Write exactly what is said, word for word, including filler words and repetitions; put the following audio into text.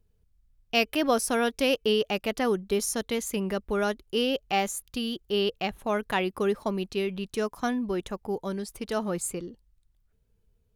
একে বছৰতে এই একেটা উদ্দেশ্যতে ছিংগাপুৰত এ এছ টি এ এফৰ কাৰিকৰী সমিতিৰ দ্বিতীয়খন বৈঠকো অনুষ্ঠিত হৈছিল।